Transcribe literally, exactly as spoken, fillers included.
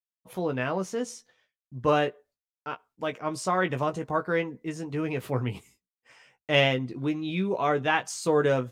full analysis, but uh, like, I'm sorry, Devontae Parker in, isn't doing it for me. And when you are that sort of